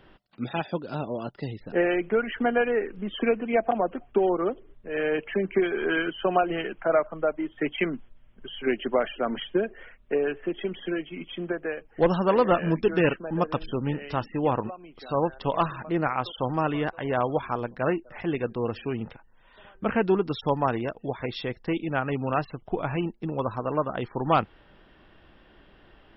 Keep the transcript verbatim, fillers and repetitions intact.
maxaa xog ah oo aad ka haysaa? Ee, görüşmeleri bir süredir yapamadık, doğru. Ee, çünkü e, Somali tarafında bir seçim süreci başlamıştı. Ee, seçim süreci içinde de wadahadallada muddo dheer ma qabsoomin, taasi waa run, sababtoo ah dhinaca Soomaaliya ayaa waxaa la galay xilliga doorashooyinka. Marka dawladda Soomaaliya waxay sheegtay inaanay munaasab ku ahayn in wadahadallada ay furmaan